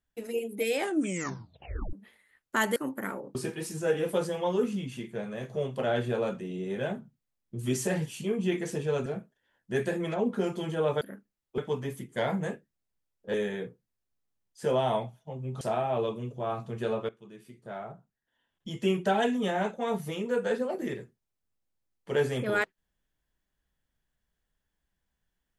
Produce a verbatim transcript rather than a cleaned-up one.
vender a minha para comprar outra. Você precisaria fazer uma logística, né? Comprar a geladeira, ver certinho o dia que essa geladeira, determinar um canto onde ela vai vai poder ficar, né? É, sei lá, algum sala, algum quarto onde ela vai poder ficar e tentar alinhar com a venda da geladeira. Por Eu exemplo,